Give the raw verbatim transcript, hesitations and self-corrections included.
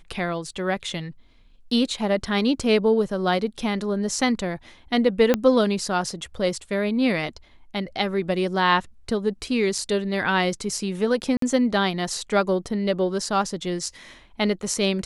Carol's direction. Each had a tiny table with a lighted candle in the center and a bit of bologna sausage placed very near it, and everybody laughed till the tears stood in their eyes to see Villikins and Dinah struggle to nibble the sausages, and at the same